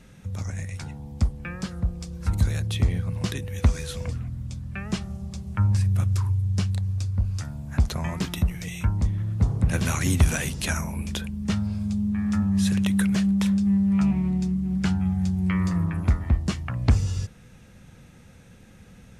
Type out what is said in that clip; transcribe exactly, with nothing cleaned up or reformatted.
pareil. Ces créatures n'ont dénué de raison. C'est pas pour un temps de dénuer la varie de Viscount, celle du comète.